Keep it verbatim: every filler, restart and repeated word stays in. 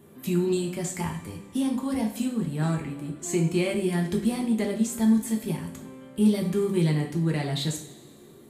Fiumi e cascate, e ancora fiori orridi, sentieri e altopiani dalla vista mozzafiato, e laddove la natura lascia